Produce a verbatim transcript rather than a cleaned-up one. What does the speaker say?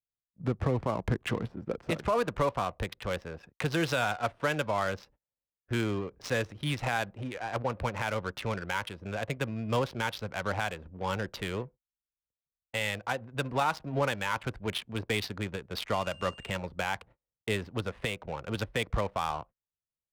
the profile pic choices that suck. It's probably the profile pic choices, because there's a, a friend of ours who says he's had, he at one point had over two hundred matches, and I think the most matches I've ever had is one or two. And I, the last one I matched with, which was basically the, the straw that broke the camel's back, is was a fake one. It was a fake profile.